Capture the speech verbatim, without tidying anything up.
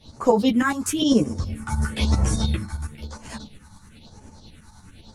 COVID nineteen.